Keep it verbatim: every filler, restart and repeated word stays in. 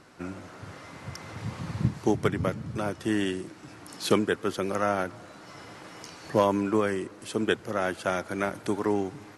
ผู้ปฏิบัติหน้าที่สมเด็จพระสังฆราชพร้อมด้วยสมเด็จพระราชาคณะทุกรูป